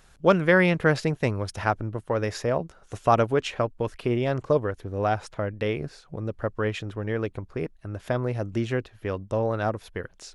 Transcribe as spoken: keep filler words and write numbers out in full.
One very interesting thing was to happen before they sailed, the thought of which helped both Katie and Clover through the last hard days, when the preparations were nearly complete and the family had leisure to feel dull and out of spirits.